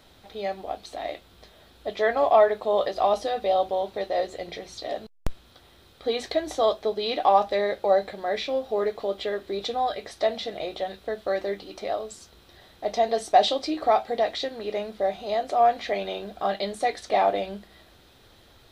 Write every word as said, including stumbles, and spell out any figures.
P M website. A journal article is also available for those interested. Please consult the lead author or a commercial horticulture regional extension agent for further details. Attend a specialty crop production meeting for hands-on training on insect scouting